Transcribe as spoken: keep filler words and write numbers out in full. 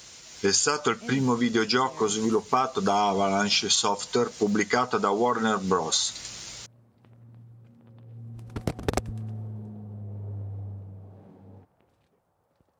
È stato il primo videogioco sviluppato da Avalanche Software pubblicato da Warner Bros.